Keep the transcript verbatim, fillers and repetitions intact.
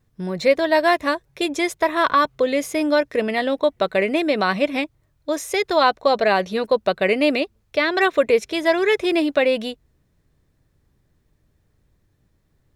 मुझे तो लगा था कि जिस तरह आप पुलिसिंग और क्रिमिनलों को पकड़ने में माहिर हैं, उससे तो आपको अपराधियों को पकड़ने में कैमरा फुटेज की ज़रूरत ही नहीं पड़ेगी।